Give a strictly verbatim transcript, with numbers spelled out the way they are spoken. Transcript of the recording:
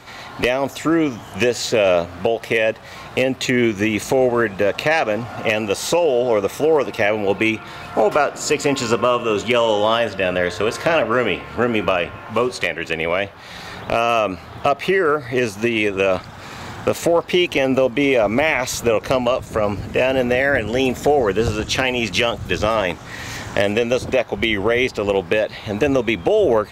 down through this uh, bulkhead into the forward uh, cabin, and the sole or the floor of the cabin will be oh, about six inches above those yellow lines down there, so it's kind of roomy, roomy by boat standards anyway. Um, up here is the the the forepeak, and there'll be a mast that'll come up from down in there and lean forward. This is a Chinese junk design. And then this deck will be raised a little bit, and then there'll be bulwark